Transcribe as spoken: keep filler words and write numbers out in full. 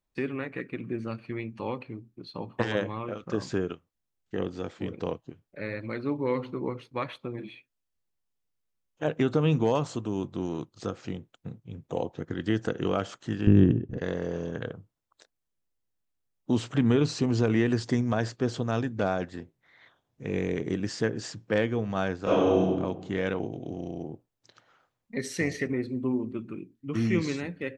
Terceiro, né? Que é aquele desafio em Tóquio, o pessoal fala É, mal é e o tal. terceiro, que é o desafio em Pô, Tóquio. é, mas eu gosto, eu gosto bastante. Cara, eu também gosto do, do desafio em, em Tóquio, acredita? Eu acho que é, os primeiros filmes ali eles têm mais personalidade. É, eles se, se pegam mais ao, ao que era o, o- Essência mesmo do, do, do, do filme, isso. né? Que é